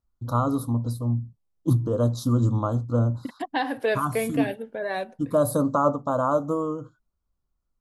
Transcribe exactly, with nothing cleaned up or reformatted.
em casa, eu sou uma pessoa imperativa demais para Pra ficar em casa parado. ficar sentado, parado.